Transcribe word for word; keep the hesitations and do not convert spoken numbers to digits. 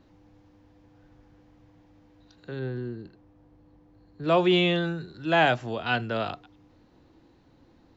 Uh, Loving Life and